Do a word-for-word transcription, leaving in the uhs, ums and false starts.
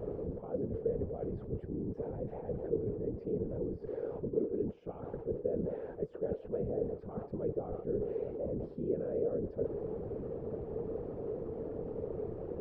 positive for antibodies, which means I've had COVID nineteen, and I was a little bit in shock. But then I scratched my head and talked to my doctor, and he and I are in touch.